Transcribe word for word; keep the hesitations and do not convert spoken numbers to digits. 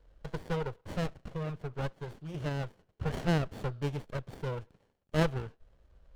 episode of Pep Plan for Breakfast. We have perhaps our biggest episode ever